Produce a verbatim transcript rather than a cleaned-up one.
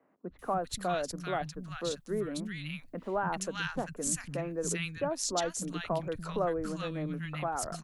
which caused Clara to blush at the first reading, and to laugh at the second, saying that it was just like him to call her Chloe when her name was Clara.